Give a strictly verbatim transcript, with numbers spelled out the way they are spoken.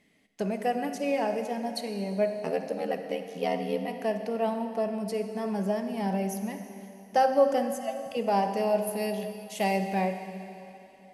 तुम्हें करना चाहिए, आगे जाना चाहिए, बट अगर तुम्हें लगता है कि यार ये मैं कर तो रहा हूँ पर मुझे इतना मज़ा नहीं आ रहा इसमें, तब वो कंसर्न की बात है और फिर शायद बैड